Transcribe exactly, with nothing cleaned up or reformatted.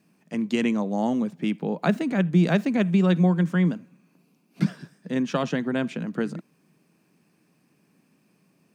and getting along with people, I think I'd be I think I'd be like Morgan Freeman in Shawshank Redemption in prison.